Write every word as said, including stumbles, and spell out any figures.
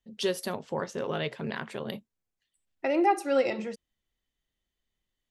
Just don't force it. Let it come naturally. I think that's really interesting.